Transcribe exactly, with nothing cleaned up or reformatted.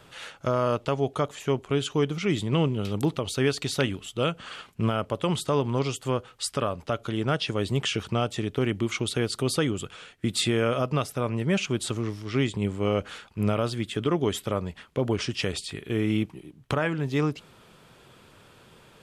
того, как все происходит в жизни. Ну, был там Советский Союз, да? Потом стало множество стран, так или иначе возникших на территории бывшего Советского Союза. Ведь одна страна не вмешивается в жизнь, в развитие другой страны, по большей части, и правильно делает.